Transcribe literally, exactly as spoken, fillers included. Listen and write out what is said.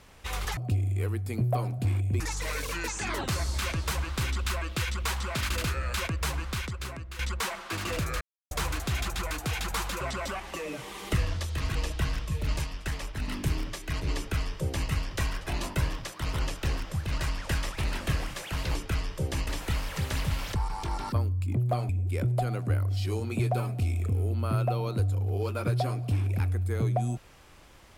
Everything funky. Big funky, funky, yeah, turn around, show me your donkey. Oh my lord, that's a whole lot of chunky. I can tell you